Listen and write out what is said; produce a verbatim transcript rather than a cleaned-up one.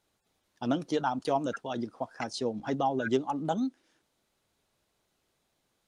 anh nắng chia đam chom để thôi dừng hoặc khá chôm hay đau là dừng ăn đắng